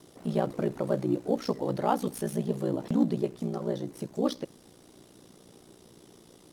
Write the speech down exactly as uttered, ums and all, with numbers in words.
І я при проведенні обшуку одразу це заявила. Люди, яким належать ці кошти,